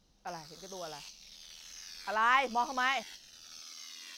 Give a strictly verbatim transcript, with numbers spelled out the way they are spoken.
อะไรเห็นแก่ตัวอะไรอะไรมองทำไม